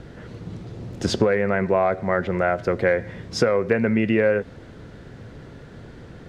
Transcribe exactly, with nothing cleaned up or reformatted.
Display inline block, margin left, okay. So then the media